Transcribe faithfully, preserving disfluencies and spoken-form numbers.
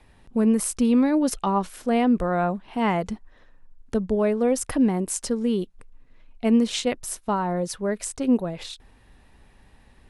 When the steamer was off Flamborough Head, the boilers commenced to leak, and the ship's fires were extinguished.